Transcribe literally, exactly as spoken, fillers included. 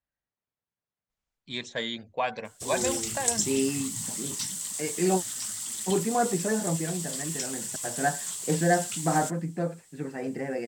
Y el Saiyajin cuatro. Igual me gustaron. Sí, eh, los últimos episodios rompieron internet literalmente. O sea, eso era, eso era bajar por TikTok de Super Saiyan tres